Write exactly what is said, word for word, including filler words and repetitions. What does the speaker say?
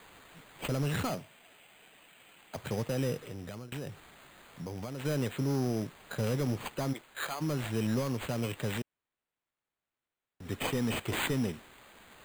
של המרחב. הבחירות האלה הן גם על זה. במובן הזה אני אפילו כרגע מופתע מכמה זה לא הנושא המרכזי. בית שמש כסמל